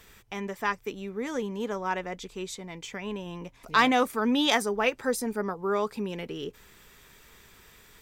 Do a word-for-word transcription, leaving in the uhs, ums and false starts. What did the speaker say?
and the fact that you really need a lot of education and training. Yeah. I know for me as a white person from a rural community,